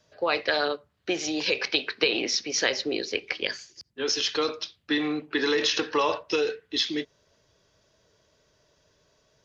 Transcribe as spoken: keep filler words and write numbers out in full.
quite a busy, hectic days besides music, yes. Ja, es ist gerade bei der letzten Platte ist mit